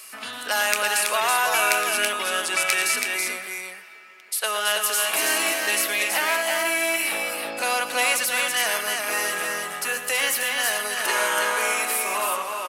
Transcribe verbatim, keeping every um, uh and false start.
Fly with the swallows and we'll just disappear. So let's escape this reality. Go to places we've never been. Do things we've never done before.